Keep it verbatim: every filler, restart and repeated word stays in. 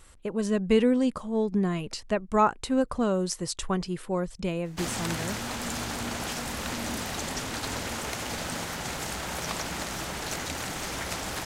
It was a bitterly cold night that brought to a close this twenty-fourth day of December.